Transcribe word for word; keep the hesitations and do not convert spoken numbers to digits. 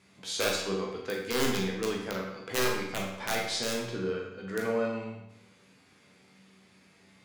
obsessed with them. But that gaming, it really kind of apparently kind of pipes into the adrenaline